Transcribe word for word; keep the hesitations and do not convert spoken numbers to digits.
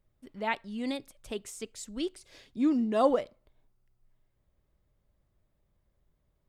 That unit takes six weeks. You know it.